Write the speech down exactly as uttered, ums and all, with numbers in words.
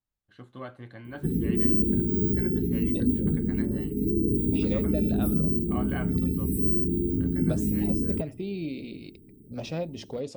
شفت وقت كان نازل في العيد ال... كان نازل في العيد بس مش فاكر كان انهي عيد. مش بس هو العيد ده اللي كان قبله. اه اللي قبله بالظبط. كان كان نازل بس في العيد. تحس كان في مشاهد مش كويسة